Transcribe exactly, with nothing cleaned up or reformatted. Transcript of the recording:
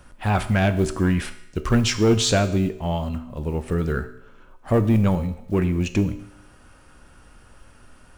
Half mad with grief, the prince rode sadly on a little further, hardly knowing what he was doing.